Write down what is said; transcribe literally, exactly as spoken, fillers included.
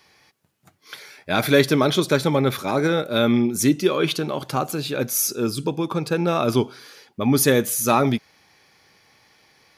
Ja, vielleicht im Anschluss gleich nochmal eine Frage. Ähm, seht ihr euch denn auch tatsächlich als äh, Super Bowl-Contender? Also man muss ja jetzt sagen, wie